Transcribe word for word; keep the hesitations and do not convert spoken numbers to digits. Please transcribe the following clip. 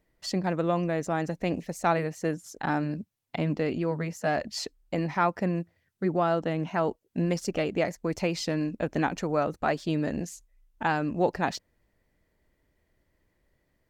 kind of along those lines, I think for Sally, this is um, aimed at your research in how can rewilding help mitigate the exploitation of the natural world by humans. Um, what can actually